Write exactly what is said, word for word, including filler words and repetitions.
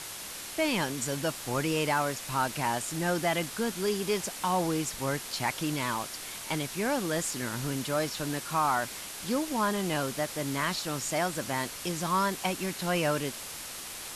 Fans of the forty-eight hours podcast know that a good lead is always worth checking out. And if you're a listener who enjoys from the car, you'll want to know that the national sales event is on at your Toyota